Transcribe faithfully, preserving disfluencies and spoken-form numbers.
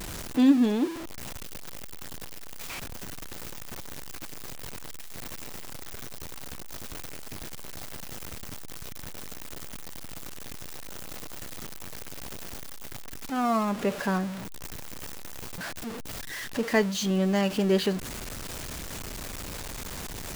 Uhum. Oh, pecado. Pecadinho, né? Quem deixa